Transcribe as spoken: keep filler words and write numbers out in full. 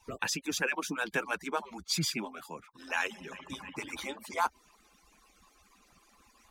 Así que usaremos una alternativa muchísimo mejor. La I O, inteligencia